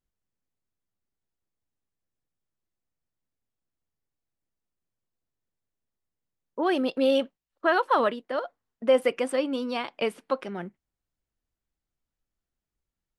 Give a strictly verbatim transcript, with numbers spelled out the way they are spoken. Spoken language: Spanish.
Uy, mi, mi juego favorito desde que soy niña es Pokémon.